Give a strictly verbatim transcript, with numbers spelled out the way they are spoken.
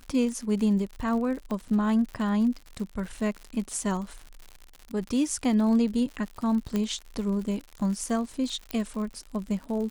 It is within the power of mankind to perfect itself, but this can only be accomplished through the unselfish efforts of the whole